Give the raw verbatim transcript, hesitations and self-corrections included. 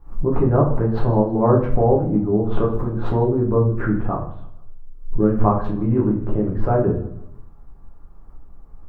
Looking up, they saw a large bald eagle circling slowly above the treetops. Gray Fox immediately became excited.